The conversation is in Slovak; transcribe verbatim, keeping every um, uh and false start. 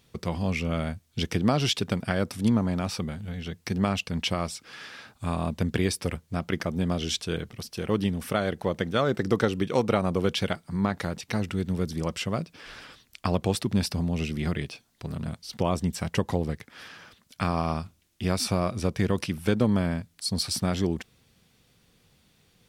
toho, že, že keď máš ešte ten, a ja to vnímam aj na sebe, že, že keď máš ten čas a ten priestor, napríklad nemáš ešte proste rodinu, frajerku a tak ďalej, tak dokážeš byť od rána do večera makať, každú jednu vec vylepšovať, ale postupne z toho môžeš vyhorieť, podľa mňa, zblázniť sa, čokoľvek. A ja sa za tie roky vedome som sa snažil